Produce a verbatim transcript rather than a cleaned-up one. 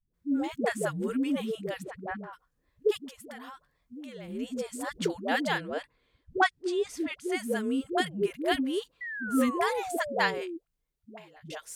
मैं तसव्वुर भी नहीं कर सकता था कि किस तरह गिलहरी जैसा छोटा जानवर पच्चीस फीट से जमीन पर गिरकर भी जिंदा रह सकता है। पहला शख्स।